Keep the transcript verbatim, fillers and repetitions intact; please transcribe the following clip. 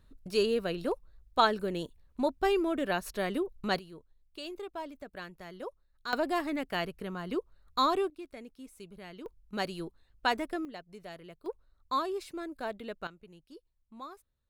జెఎవైలో పాల్గొనే ముప్పై మూడు రాష్ట్రాలు మరియు కేంద్రపాలిత ప్రాంతాల్లో అవగాహన కార్యక్రమాలు, ఆరోగ్య తనిఖీ శిబిరాలు మరియు పథకం లబ్ధిదారులకు ఆయుష్మాన్ కార్డుల పంపిణీకి మాస్